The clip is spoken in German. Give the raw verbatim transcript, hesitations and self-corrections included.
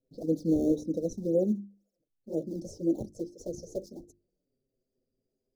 Ich habe jetzt ein neues Interesse gewonnen. Ja, ich meine, das ist fünfundachtzig, das heißt das ist sechsundachtzig.